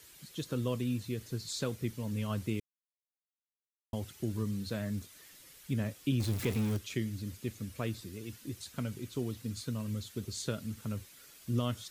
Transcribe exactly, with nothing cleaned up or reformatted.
it's just a lot easier to sell people on the idea of multiple rooms and, you know, ease of getting your tunes into different places. It, it's kind of, it's always been synonymous with a certain kind of lifestyle